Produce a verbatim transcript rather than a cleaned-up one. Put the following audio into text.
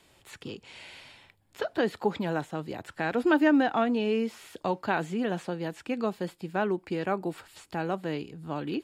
Co to jest kuchnia lasowiacka? Rozmawiamy o niej z okazji Lasowiackiego Festiwalu Pierogów w Stalowej Woli,